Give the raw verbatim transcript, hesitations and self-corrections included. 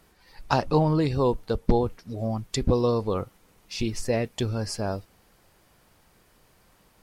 "I only hope the boat won't tipple over," she said to herself.